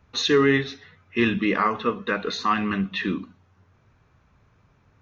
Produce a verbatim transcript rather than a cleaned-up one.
series, he'll be out of that assignment too.